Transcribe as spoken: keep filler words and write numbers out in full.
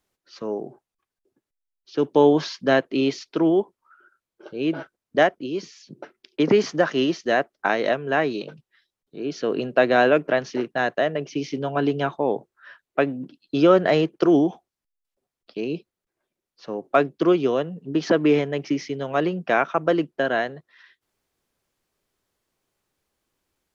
So, suppose that is true. Okay, that is, it is the case that I am lying. Okay, so in Tagalog, translate natin, nagsisinungaling ako. Pag iyon ay true, okay, so pag true yun, ibig sabihin nagsisinungaling ka, kabaligtaran,